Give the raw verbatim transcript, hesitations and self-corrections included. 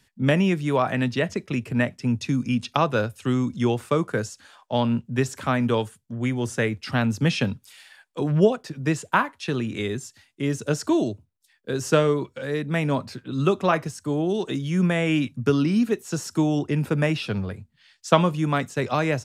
Many of you are energetically connecting to each other through your focus on this kind of, we will say, transmission. What this actually is, is a school. So it may not look like a school. You may believe it's a school informationally. Some of you might say, oh yes,